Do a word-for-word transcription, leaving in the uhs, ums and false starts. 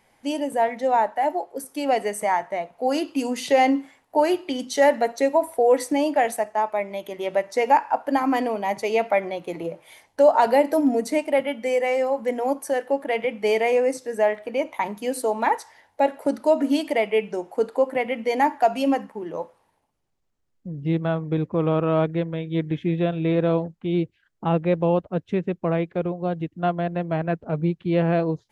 Result जो आता है वो उसकी वजह से आता है। कोई ट्यूशन, कोई टीचर बच्चे को फोर्स नहीं कर सकता पढ़ने के लिए, बच्चे का अपना मन होना चाहिए पढ़ने के लिए। तो अगर तुम मुझे क्रेडिट दे रहे हो, विनोद सर को क्रेडिट दे रहे हो इस रिजल्ट के लिए, थैंक यू सो मच, पर खुद को भी क्रेडिट दो, खुद को क्रेडिट देना कभी मत भूलो। जी मैम बिल्कुल, और आगे मैं ये डिसीजन ले रहा हूँ कि आगे बहुत अच्छे से पढ़ाई करूंगा। जितना मैंने मेहनत अभी किया है उस